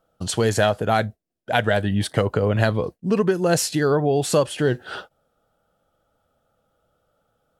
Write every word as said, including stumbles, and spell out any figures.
sways out that I'd I'd rather use cocoa and have a little bit less steerable substrate.